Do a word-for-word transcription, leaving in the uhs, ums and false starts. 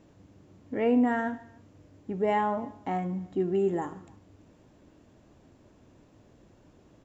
Raina, Ewell and Twila.